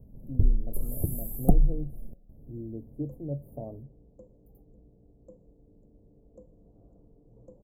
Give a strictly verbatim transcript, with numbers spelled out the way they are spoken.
McMahon's legitimate son